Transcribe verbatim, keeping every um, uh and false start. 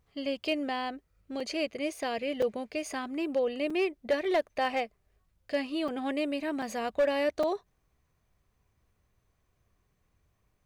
लेकिन मैम, मुझे इतने सारे लोगों के सामने बोलने में डर लगता है। कहीं उन्होंने मेरा मज़ाक उड़ाया तो?